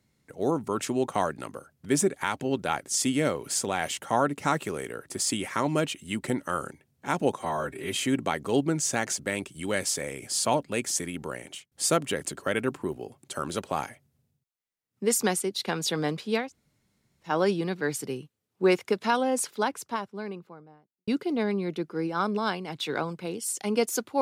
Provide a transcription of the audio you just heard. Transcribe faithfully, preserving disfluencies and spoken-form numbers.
or virtual card number. Visit apple.co slash card calculator to see how much you can earn. Apple Card issued by Goldman Sachs Bank U S A, Salt Lake City branch. Subject to credit approval. Terms apply. This message comes from N P R Capella University. With Capella's FlexPath learning format, you can earn your degree online at your own pace and get support